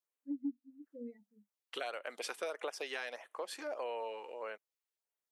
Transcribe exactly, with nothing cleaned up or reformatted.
Sí, así. Claro, ¿empezaste a dar clases ya en Escocia o, o en...?